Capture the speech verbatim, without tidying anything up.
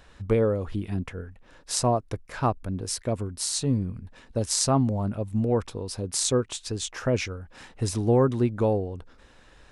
Barrow he entered, sought the cup, and discovered soon that someone of mortals had searched his treasure, his lordly gold.